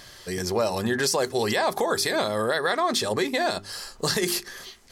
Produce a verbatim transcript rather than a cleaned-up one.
as well. And you're just like, well, yeah, of course. Yeah. Right, right on, Shelby. Yeah. Like,